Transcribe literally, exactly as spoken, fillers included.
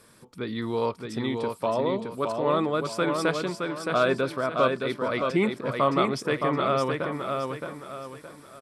that you will continue to follow what's going on in the legislative session. Uh, it does wrap up April eighteenth, if I'm not mistaken, uh, with that.